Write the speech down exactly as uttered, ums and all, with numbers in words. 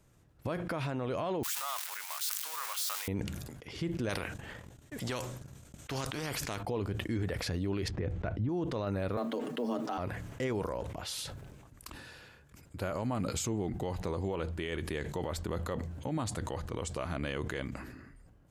Vaikka hän oli aluksi naapurimaassa turvassa, niin Hitler jo tuhatyhdeksänsataakolmekymmentäyhdeksän julisti, että juutalainen ratu tuhotaan Euroopassa. Tämä oman suvun kohtalo huoletti Erittiä kovasti, vaikka omasta kohtalostaan hän ei oikein